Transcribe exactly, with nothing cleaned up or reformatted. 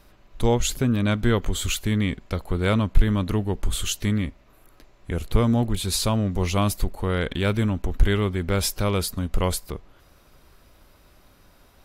to opštenje ne biva po suštini, tako da jedno prima drugo po suštini, jer to je moguće samo u božanstvu koje je jedino po prirodi beztelesno i prosto.